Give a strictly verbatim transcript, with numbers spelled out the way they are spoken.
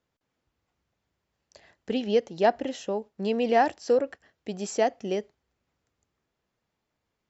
привет я пришел не миллиард сорок пятьдесят лет